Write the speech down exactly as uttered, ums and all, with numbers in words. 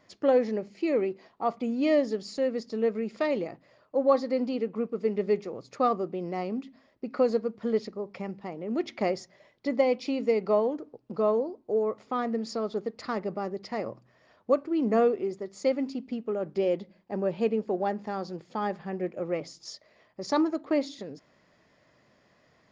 explosion of fury after years of service delivery failure? Or was it indeed a group of individuals, twelve have been named, because of a political campaign? In which case, did they achieve their goal, goal or find themselves with a tiger by the tail? What we know is that seventy people are dead and we're heading for one thousand five hundred arrests. Some of the questions